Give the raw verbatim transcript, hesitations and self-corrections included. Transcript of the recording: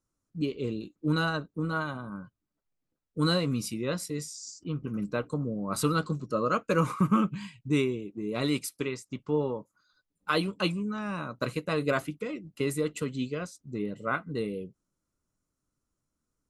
Y el, una, una, una de mis ideas es implementar como hacer una computadora, pero de, de AliExpress, tipo, hay, un- hay una tarjeta gráfica que es de ocho gigas de RAM, de